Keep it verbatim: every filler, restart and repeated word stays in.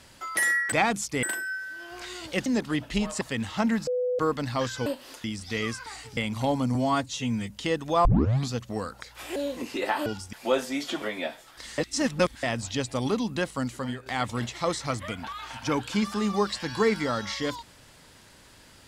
Dad stated it's that repeats if in hundreds of suburban households these days, staying home and watching the kid while he's at work. Yeah. What's Easter bring you? It says the dad's just a little different from your average house husband. Joe Keithley works the graveyard shift